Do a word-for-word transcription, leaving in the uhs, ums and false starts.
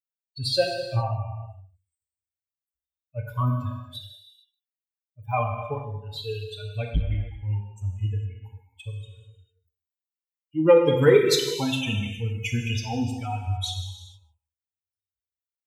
to set uh, a context of how important this is, I'd like to read a quote from P W Tozer. He wrote, "The greatest question before the church is always God himself.